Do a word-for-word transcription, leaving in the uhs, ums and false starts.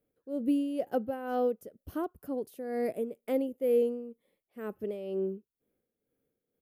will be about pop culture and anything happening